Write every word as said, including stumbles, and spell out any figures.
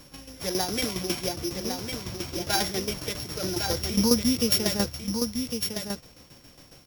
C'est la même Bogi, c'est la même Bogi. Pas jamais fait comme Bogi et Chazap. Bogi et Chazap.